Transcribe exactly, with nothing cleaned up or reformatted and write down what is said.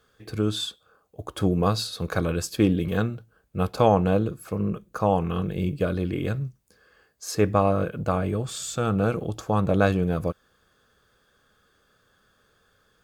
Petrus och Thomas som kallades tvillingen, Nathanael från Kanan i Galileen, Sebadaios söner och två andra lärjungar var